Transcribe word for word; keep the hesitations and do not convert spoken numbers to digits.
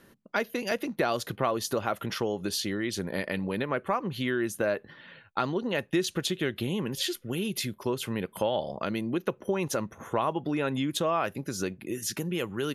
I think I think Dallas could probably still have control of this series and and win it. My problem here is that I'm looking at this particular game, and it's just way too close for me to call. I mean, with the points, I'm probably on Utah. I think this is a it's going to be a really